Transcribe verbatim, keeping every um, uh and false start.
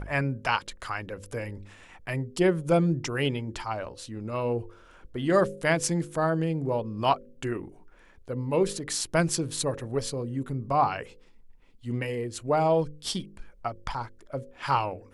and that kind of thing, and give them draining tiles, you know. But your fancy farming will not do. The most expensive sort of whistle you can buy. You may as well keep a pack of hounds.